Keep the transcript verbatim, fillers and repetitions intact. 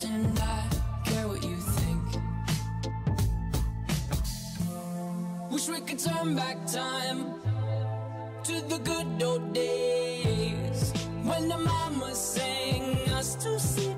And I care what you think. Wish we could turn back time to the good old days when the mama sang us to sleep